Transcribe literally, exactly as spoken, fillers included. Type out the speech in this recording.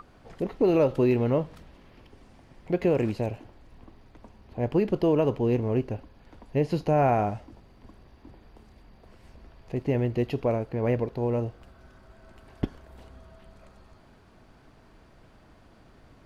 Creo que por todos lados puedo irme, ¿no? Yo quiero revisar. O sea, me puedo ir por todos lados, puedo irme ahorita. Esto está... efectivamente hecho para que me vaya por todos lados.